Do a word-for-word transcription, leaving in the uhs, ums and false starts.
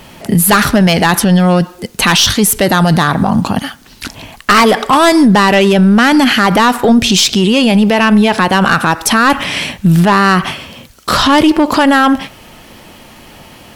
زخم معدتون رو تشخیص بدم و درمان کنم. الان برای من هدف اون پیشگیریه، یعنی برم یه قدم عقب‌تر و کاری بکنم